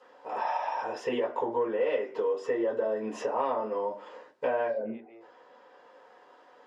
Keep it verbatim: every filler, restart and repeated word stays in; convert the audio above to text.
sei a Cogoleto, sei ad Arenzano. Eh,